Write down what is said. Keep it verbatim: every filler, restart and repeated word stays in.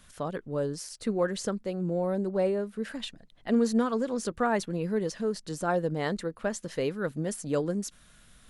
thought it was to order something more in the way of refreshment, and was not a little surprised when he heard his host desire the man to request the favor of Miss Yolland's